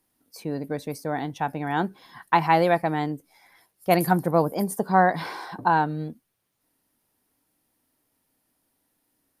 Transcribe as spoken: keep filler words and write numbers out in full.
to the grocery store and shopping around, I highly recommend getting comfortable with Instacart. Um,